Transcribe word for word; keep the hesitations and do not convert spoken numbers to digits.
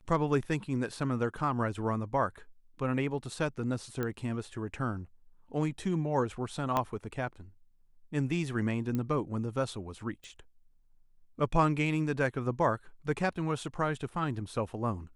probably thinking that some of their comrades were on the bark, but unable to set the necessary canvas to return. Only two Moors were sent off with the captain, and these remained in the boat when the vessel was reached. Upon gaining the deck of the bark, the captain was surprised to find himself alone.